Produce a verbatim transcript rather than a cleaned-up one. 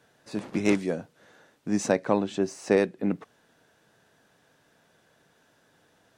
behavior, the psychologist said in a